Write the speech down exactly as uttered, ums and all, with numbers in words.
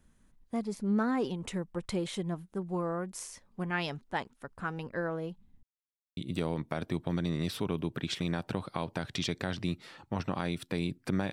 That is my interpretation of the words when I am thanked for coming early. Ide o partiu pomerne nesúrodu, prišli na troch autách, čiže každý možno aj v tej tme